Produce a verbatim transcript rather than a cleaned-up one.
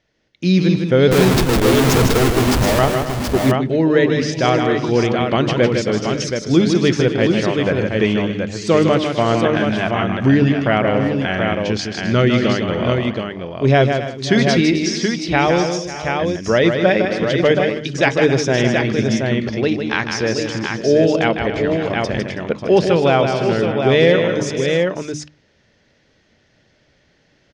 even further into the weeds of horror, but we've already started recording a bunch of episodes exclusively for the Patreon that have been so much fun and that I'm really proud of, and just know you're going to love. We have two tiers, Cowards and Brave Babes, which are both exactly the same, exactly the same, complete access to all our Patreon content, but also allow us to know where on the